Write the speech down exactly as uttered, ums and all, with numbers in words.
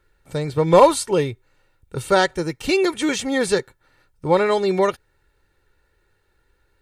things, but mostly the fact that the king of Jewish music, the one and only Mordechai